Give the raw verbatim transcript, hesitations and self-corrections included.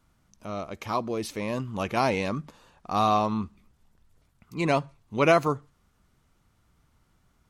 uh, a Cowboys fan like I am, um, you know, whatever.